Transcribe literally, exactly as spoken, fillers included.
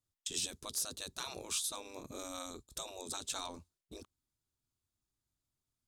Čiže v podstate tam už som e, k tomu začal